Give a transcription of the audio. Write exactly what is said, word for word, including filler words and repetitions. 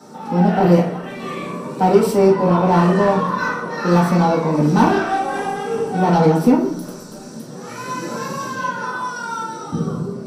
Bueno, parece que habrá algo relacionado con el mar, la navegación.